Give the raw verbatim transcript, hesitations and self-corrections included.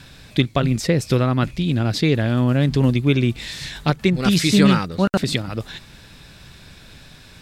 il palinsesto dalla mattina alla sera, è veramente uno di quelli attentissimi, un affezionato, un affezionato.